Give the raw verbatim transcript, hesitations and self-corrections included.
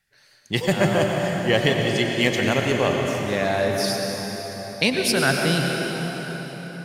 Yeah, yeah. Is the answer none of the above? Yeah, it's Anderson, I think